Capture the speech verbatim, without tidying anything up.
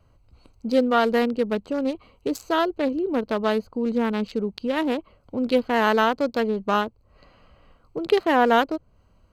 जिन वालिदैन के बच्चों ने इस साल पहली मरतबा स्कूल जाना शुरू किया है, उनके ख़यालात और तजुर्बात उनके ख़यालात और